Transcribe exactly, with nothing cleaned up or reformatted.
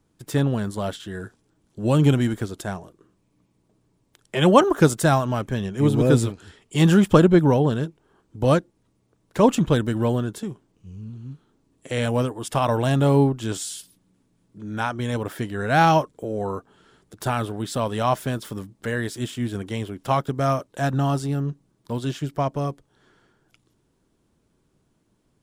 to ten wins last year wasn't going to be because of talent. And it wasn't because of talent, in my opinion. It was it because wasn't. of injuries played a big role in it, but coaching played a big role in it too. Mm-hmm. And whether it was Todd Orlando just not being able to figure it out, or the times where we saw the offense for the various issues in the games we talked about ad nauseum, those issues pop up.